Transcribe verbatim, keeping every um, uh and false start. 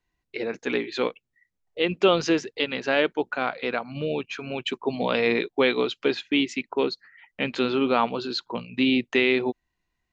era el televisor. Entonces, en esa época era mucho, mucho como de juegos pues físicos, entonces jugábamos escondite,